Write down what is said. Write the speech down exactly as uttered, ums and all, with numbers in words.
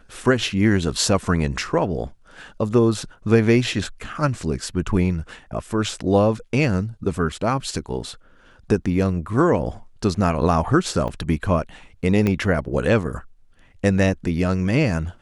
fresh years of suffering and trouble, of those vivacious conflicts between a first love and the first obstacles, that the young girl does not allow herself to be caught in any trap whatever, and that the young man